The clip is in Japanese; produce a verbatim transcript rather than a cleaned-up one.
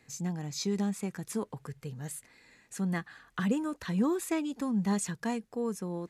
しながら集団生活を送っています。そんなアリの多様性に富んだ社会構造